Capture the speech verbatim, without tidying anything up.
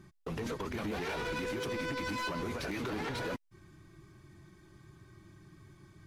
Contento porque había llegado el dieciocho, cuando iba saliendo de mi casa ya